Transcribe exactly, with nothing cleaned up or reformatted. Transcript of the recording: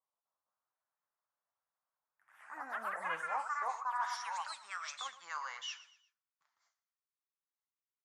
У меня все хорошо. Что делаешь? Что делаешь?